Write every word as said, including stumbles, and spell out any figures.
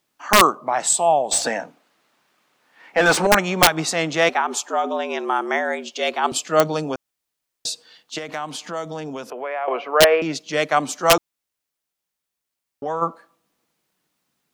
hurt by Saul's sin. And this morning you might be saying, Jake, I'm struggling in my marriage. Jake, I'm struggling with this. Jake, I'm struggling with the way I was raised. Jake, I'm struggling with work.